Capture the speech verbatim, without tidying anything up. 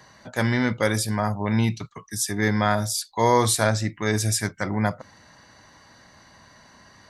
que a mí me parece más bonito porque se ve más cosas y puedes hacerte alguna